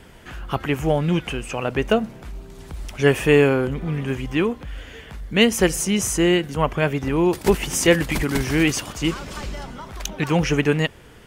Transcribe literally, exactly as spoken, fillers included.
Rappelez-vous, en août sur la bêta, j'avais fait euh, une ou deux vidéos, mais celle-ci c'est, disons, la première vidéo officielle depuis que le jeu est sorti. Et donc je vais donner